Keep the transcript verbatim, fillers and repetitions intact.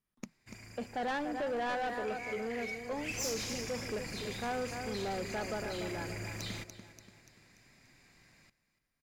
Estará integrada por los primeros once equipos clasificados en la etapa regular.